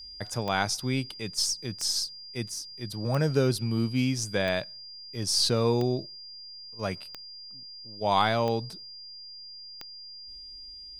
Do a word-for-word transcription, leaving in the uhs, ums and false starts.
back to last week, it's it's it's it's one of those movies that is so like wild,